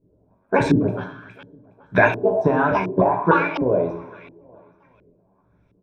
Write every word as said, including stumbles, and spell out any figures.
That's the sound of background noise.